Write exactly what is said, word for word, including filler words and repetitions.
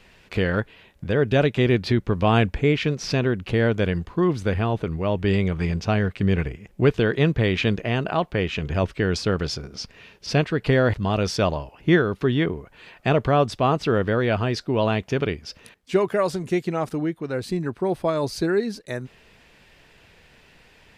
Care. They're dedicated to provide patient-centered care that improves the health and well-being of the entire community with their inpatient and outpatient healthcare services. CentraCare Monticello, here for you, and a proud sponsor of area high school activities. Joe Carlson kicking off the week with our Senior Profiles series, and